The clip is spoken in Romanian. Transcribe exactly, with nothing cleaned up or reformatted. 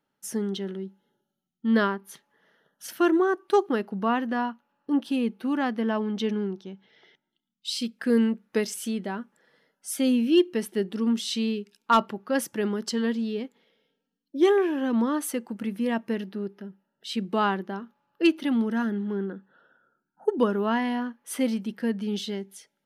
sângelui. Naț sfărma tocmai cu barda încheietura de la un genunche și când Persida se ivi peste drum și apucă spre măcelărie, el rămase cu privirea pierdută și barda îi tremura în mână. Hubăroaia se ridică din jeț.